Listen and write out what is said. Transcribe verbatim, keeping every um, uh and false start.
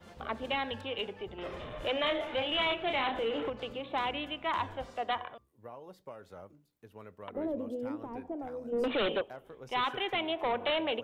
അഭിരാമിക്ക് എടുത്തിരുന്നു. എന്നാൽ വെള്ളിയാഴ്ച രാത്രിയിൽ കുട്ടിക്ക് ശാരീരിക അസ്വസ്ഥത ചെയ്തു. രാത്രി തന്നെ കോട്ടയം മെഡിക്കൽ